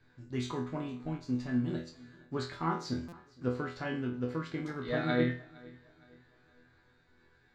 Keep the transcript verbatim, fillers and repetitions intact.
They scored twenty-eight points in ten minutes. Wisconsin, the first time, the, the first game we ever played. Yeah, I,